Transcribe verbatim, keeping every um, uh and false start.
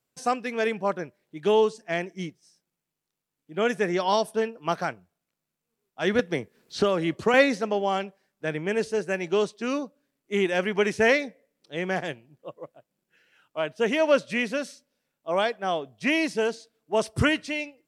something very important. He goes and eats. You notice that he often makan. Are you with me? So he prays, number one, then he ministers, then he goes to eat. Everybody say, amen. All right. All right, so here was Jesus. All right, now Jesus was preaching